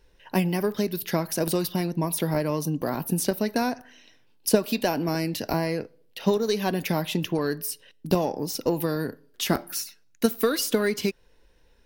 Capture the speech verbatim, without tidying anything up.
I never played with trucks. I was always playing with Monster High dolls and Bratz and stuff like that. So keep that in mind. I totally had an attraction towards dolls over trucks. The first story takes